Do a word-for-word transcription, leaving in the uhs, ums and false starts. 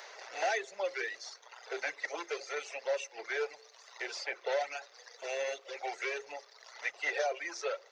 Mais uma vez, eu digo que muitas vezes o nosso governo ele se torna um, um governo de que realiza